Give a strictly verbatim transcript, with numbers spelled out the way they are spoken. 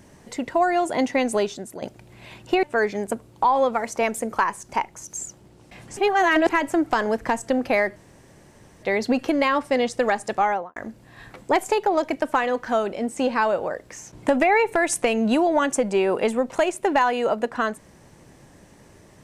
Tutorials and translations link. Here are versions of all of our stamps and class texts. So while we've had some fun with custom characters, we can now finish the rest of our alarm. Let's take a look at the final code and see how it works. The very first thing you will want to do is replace the value of the constant